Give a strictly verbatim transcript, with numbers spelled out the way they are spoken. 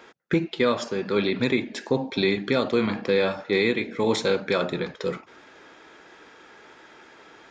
Pikki aastaid oli Merit Kopli peatoimetaja ja Erik Roose peadirektor.